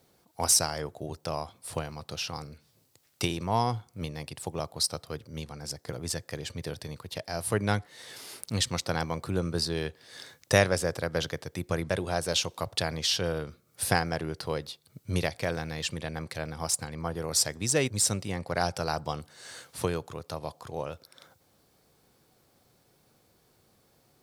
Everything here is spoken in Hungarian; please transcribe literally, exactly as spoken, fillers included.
asszályok óta folyamatosan téma, mindenkit foglalkoztat, hogy mi van ezekkel a vizekkel, és mi történik, hogyha elfogynak. És mostanában különböző tervezett, rebesgetett ipari beruházások kapcsán is felmerült, hogy mire kellene és mire nem kellene használni Magyarország vizeit, viszont ilyenkor általában folyókról, tavakról